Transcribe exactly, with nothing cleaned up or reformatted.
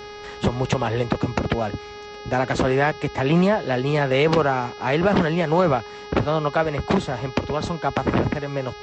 son mucho más lentos que en Portugal. Da la casualidad que esta línea, la línea de Évora a Elba, es una línea nueva, por lo tanto no caben excusas. En Portugal son capaces de hacer en menos